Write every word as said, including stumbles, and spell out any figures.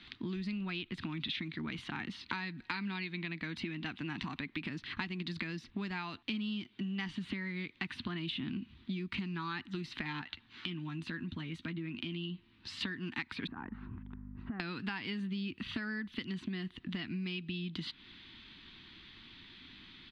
losing weight is going to shrink your waist size. I, I'm not even going to go too in depth in that topic because I think it just goes without any necessary explanation. You cannot lose fat in one certain place by doing any certain exercise. So that is the third fitness myth that may be just